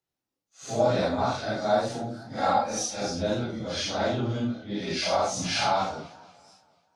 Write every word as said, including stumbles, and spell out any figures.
Vor der Machtergreifung gab es personelle Überschneidungen mit den Schwarzen Scharen.